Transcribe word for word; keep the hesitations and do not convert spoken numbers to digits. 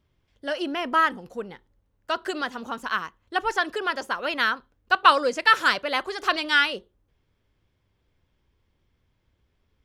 แล้วอีแม่บ้านของคุณเนี่ยก็ขึ้นมาทำความสะอาดแล้วพอฉันขึ้นมาจากสระว่ายน้ำกระเป๋าหลุยส์ฉันก็หายไปแล้วคุณจะทำยังไง